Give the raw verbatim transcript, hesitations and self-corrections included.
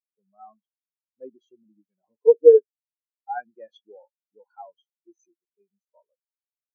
come round, maybe somebody you're going to hook up with, and guess what? Your house is super clean and spotless.